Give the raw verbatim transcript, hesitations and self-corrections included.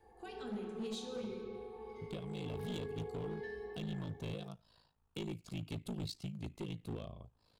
permet la vie agricole, alimentaire, électrique et touristique des territoires.